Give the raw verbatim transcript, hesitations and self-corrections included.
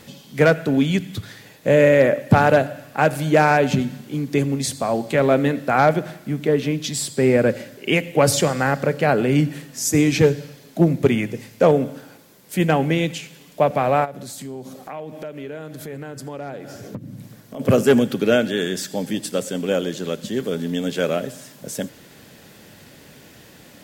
gratuito é, para a viagem intermunicipal, o que é lamentável e o que a gente espera equacionar para que a lei seja cumprida. Então, finalmente, com a palavra do senhor Altamirano Fernandes Moraes. É um prazer muito grande esse convite da Assembleia Legislativa de Minas Gerais. É sempre